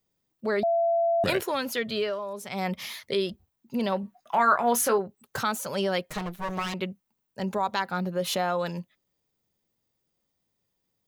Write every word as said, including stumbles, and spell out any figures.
where right. influencer deals, and they, you know, are also constantly like kind of reminded and brought back onto the show. And